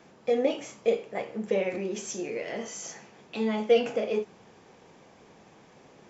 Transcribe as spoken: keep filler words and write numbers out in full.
it makes it like very serious and I think that it